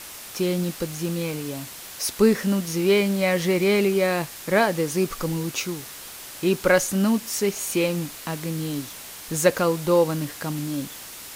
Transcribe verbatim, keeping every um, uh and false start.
Тени подземелья, вспыхнут звенья ожерелья, рады зыбкому лучу, и проснутся семь огней, заколдованных камней.